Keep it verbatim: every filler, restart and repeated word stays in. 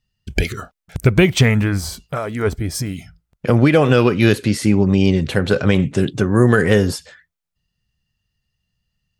is bigger. The big change is uh, U S B C. And we don't know what U S B C will mean in terms of, I mean, the, the rumor is